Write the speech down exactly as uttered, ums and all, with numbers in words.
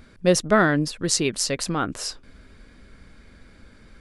Miss Burns received six months.